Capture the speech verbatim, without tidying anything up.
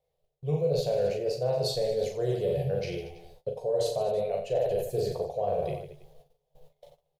Luminous energy is not the same as radiant energy, the corresponding objective physical quantity.